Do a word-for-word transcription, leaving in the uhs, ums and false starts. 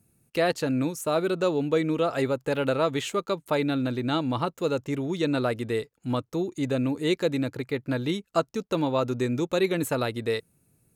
Catch ಅನ್ನು ಸಾವಿರದ ಒಂಬೈನೂರ ಐವತ್ತೆರಡರ ವಿಶ್ವಕಪ್ ಫೈನಲ್ನಲ್ಲಿನ ಮಹತ್ವದ ತಿರುವು ಎನ್ನಲಾಗಿದೆ ಮತ್ತು ಇದನ್ನು ಏಕದಿನ ಕ್ರಿಕೆಟ್ನಲ್ಲಿ ಅತ್ಯುತ್ತಮವಾದುದೆಂದು ಪರಿಗಣಿಸಲಾಗಿದೆ.